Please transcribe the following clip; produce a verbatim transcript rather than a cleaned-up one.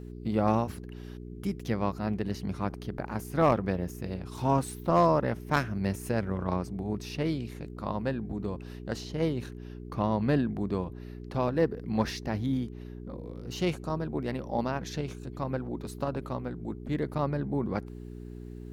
یافت، دید که واقعا دلش میخواد که به اسرار برسه، خواستار فهم سر و راز بود، شیخ کامل بود و یا شیخ کامل بود و طالب مشتهی. شیخ کامل بود یعنی عمر شیخ کامل بود، استاد کامل بود، پیر کامل بود و